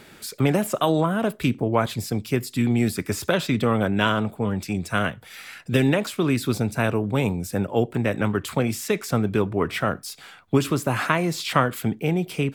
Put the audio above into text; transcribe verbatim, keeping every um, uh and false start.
I mean, that's a lot of people watching some kids do music, especially during a non-quarantine time. Their next release was entitled Wings and opened at number twenty-six on the Billboard charts, which was the highest chart from any K-pop